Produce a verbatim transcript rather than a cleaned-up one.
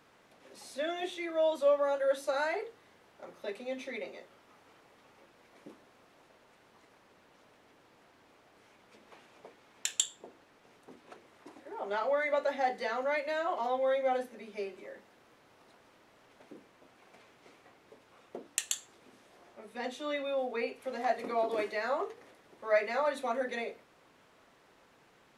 As soon as she rolls over onto her side, I'm clicking and treating it. Girl, I'm not worrying about the head down right now. All I'm worrying about is the behavior. Eventually we will wait for the head to go all the way down. But right now I just want her getting